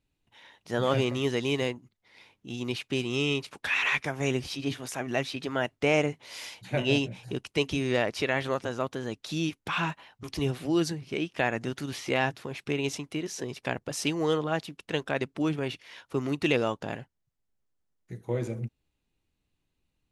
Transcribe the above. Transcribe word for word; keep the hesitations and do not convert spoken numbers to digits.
dezenove aninhos ali, né? E inexperiente, tipo, caraca, velho, cheio de responsabilidade, cheio de matéria. Ninguém, eu que tenho que eh, tirar as notas altas aqui, pá, muito nervoso. E aí, cara, deu tudo certo, foi uma experiência interessante, cara. Passei um ano lá, tive que trancar depois, mas foi muito legal, cara. Que coisa.